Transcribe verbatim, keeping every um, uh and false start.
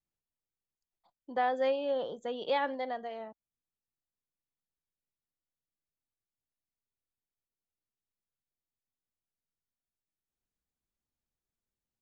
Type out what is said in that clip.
ده زي زي ايه عندنا ده يعني؟